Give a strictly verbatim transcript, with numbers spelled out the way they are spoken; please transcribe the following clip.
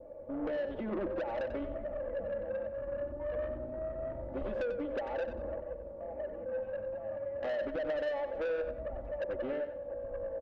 Man, you gotta be. Did you say we got it? Alright, we got another officer over here.